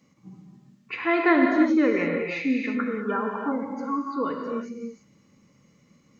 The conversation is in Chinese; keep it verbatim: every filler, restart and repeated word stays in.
拆弹机械人是一种可以遥控操作机械。